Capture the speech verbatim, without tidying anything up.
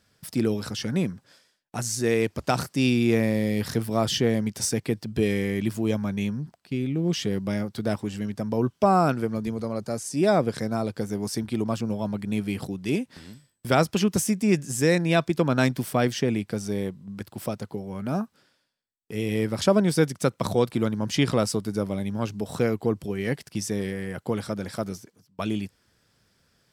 עפתי לאורך השנים. אז uh, פתחתי uh, חברה שמתעסקת בליווי אמנים, כאילו, שבה, אתה יודע, אנחנו יושבים איתם באולפן, והם לומדים אותם על התעשייה, וכן הלאה כזה, ועושים כאילו משהו נורא מגניב וייחודי. Mm-hmm. ואז פשוט עשיתי את זה, נהיה פתאום ה-ניין to five שלי כזה בתקופת הקורונה. Uh, ועכשיו אני עושה את זה קצת פחות, כאילו אני ממשיך לעשות את זה, אבל אני ממש בוחר כל פרויקט, כי זה הכל אחד על אחד, אז בא לי